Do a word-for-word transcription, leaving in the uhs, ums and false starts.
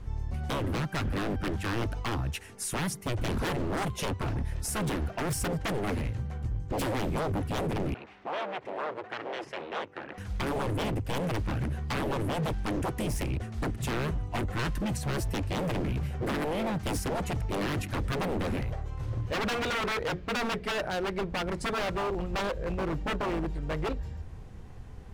वाका ग्राम पंचायत आज स्वास्थ्य के हर मोर्चे पर सजग और संपन्न है, जहां योग केंद्र में नियमित योग करने से लेकर आयुर्वेद केंद्र पर आयुर्वेदिक पद्धति से उपचार और प्राथमिक स्वास्थ्य केंद्र में ग्रामीणों के समुचित इलाज का प्रबंध है। എവിടെങ്കിലും ഒരു എപ്പിഡമിക് അല്ലെങ്കിൽ പകർച്ചവ്യാധി ഉണ്ട് എന്ന് റിപ്പോർട്ട് ചെയ്തിട്ടുണ്ടെങ്കിൽ